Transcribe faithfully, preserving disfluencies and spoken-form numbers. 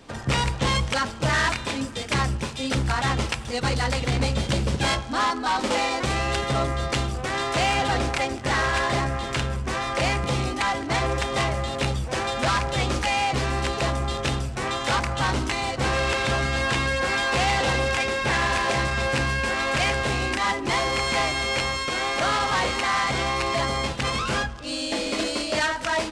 Clap, clap, sin cesar, sin parar, se baila alegremente. Mamá me dijo que lo intentara, que finalmente lo aprendería. Papá me dijo que lo intentara, que finalmente lo bailaría. Y